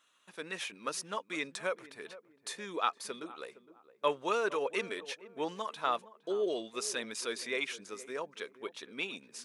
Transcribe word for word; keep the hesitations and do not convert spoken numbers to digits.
Definition must not be interpreted too absolutely. A word or image will not have all the same associations as the object which it means.